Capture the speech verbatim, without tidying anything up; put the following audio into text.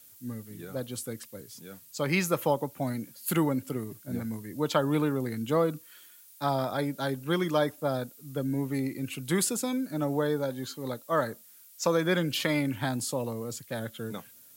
movie yeah. that just takes place. Yeah. So he's the focal point through and through in yeah. the movie, which I really, really enjoyed. Uh, I, I really like that the movie introduces him in a way that you feel like, all right, so they didn't change Han Solo as a character. No.